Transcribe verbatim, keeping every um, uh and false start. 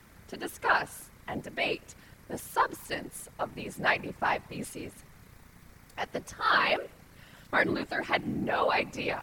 to discuss and debate the substance of these ninety-five theses. At the time, Martin Luther had no idea